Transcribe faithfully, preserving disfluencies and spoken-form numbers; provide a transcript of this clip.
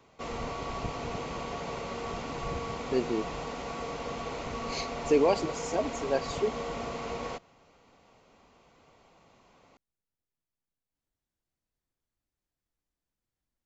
Entendi. Você gosta dessa série? Você já assistiu?